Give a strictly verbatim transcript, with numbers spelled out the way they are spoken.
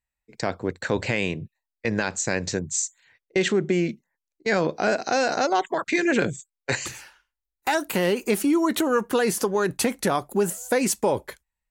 TikTok with cocaine in that sentence, it would be, you know, a, a, a lot more punitive. Okay, if you were to replace the word TikTok with Facebook.